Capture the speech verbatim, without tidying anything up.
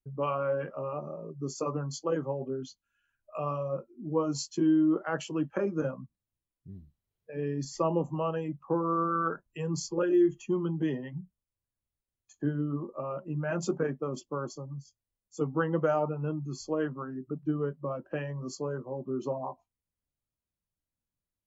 by uh, the Southern slaveholders uh, was to actually pay them mm. a sum of money per enslaved human being to uh, emancipate those persons, so bring about an end to slavery, but do it by paying the slaveholders off.